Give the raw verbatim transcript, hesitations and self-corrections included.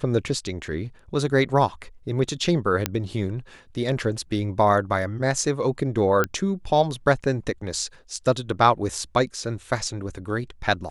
from the trysting tree was a great rock, in which a chamber had been hewn, the entrance being barred by a massive oaken door two palms' breadth in thickness, studded about with spikes and fastened with a great padlock.